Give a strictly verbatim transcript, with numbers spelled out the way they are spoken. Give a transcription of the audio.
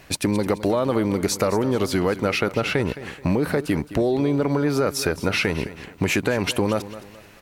многопланово и многосторонне развивать наши отношения. Мы хотим полной нормализации отношений. Мы считаем, что у нас